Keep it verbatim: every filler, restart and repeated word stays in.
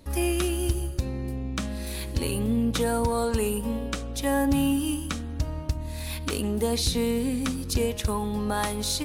领着我，领着你，领的世界充满诗